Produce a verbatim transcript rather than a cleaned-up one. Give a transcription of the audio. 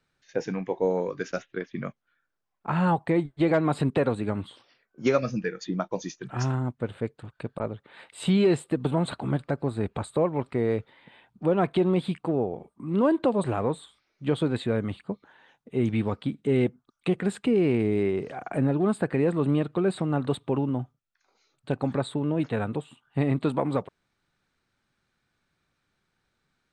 se hacen un poco desastres si no. Ah, ok, llegan más enteros, digamos. Llegan más enteros y más consistentes. Ah, perfecto, qué padre. Sí, este, pues vamos a comer tacos de pastor porque, bueno, aquí en México, no en todos lados, yo soy de Ciudad de México eh, y vivo aquí. Eh, ¿qué crees que a- en algunas taquerías los miércoles son al dos por uno? O sea, compras uno y te dan dos. Entonces vamos a